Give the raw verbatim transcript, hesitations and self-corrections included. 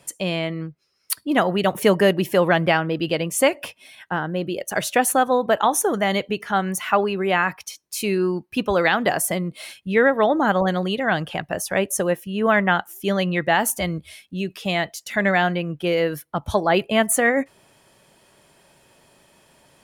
in, you know, we don't feel good, we feel run down, maybe getting sick, uh, maybe it's our stress level, but also then it becomes how we react to people around us. And you're a role model and a leader on campus, right? So if you are not feeling your best and you can't turn around and give a polite answer,